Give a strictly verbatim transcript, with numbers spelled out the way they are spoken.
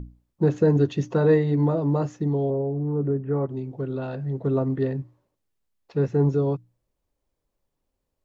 Nel senso, ci starei ma- massimo uno o due giorni in quella- in quell'ambiente. Cioè, nel senso,